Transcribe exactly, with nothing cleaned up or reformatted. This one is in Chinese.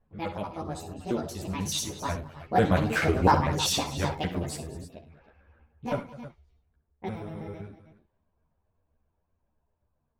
那宝宝为什么？所以我其实蛮喜欢，我也蛮渴望、蛮想要被过生日的。那，嗯。